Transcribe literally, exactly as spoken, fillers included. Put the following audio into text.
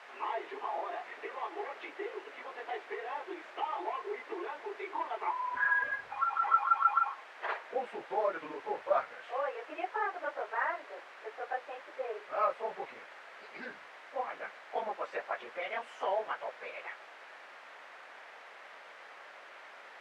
Mais de uma hora? Pelo amor de Deus, o que você tá esperando? Está logo Iturango Segura da... Consultório do doutor Vargas. Oi, eu queria falar com o doutor Vargas. Eu sou paciente dele. Ah, só um pouquinho. Olha, como você pode ver, eu sou uma topeira.